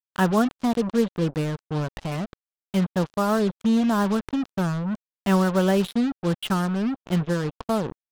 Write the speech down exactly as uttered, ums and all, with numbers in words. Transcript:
I once had a grizzly bear for a pet, and so far as he and I were concerned, our relations were charming and very close.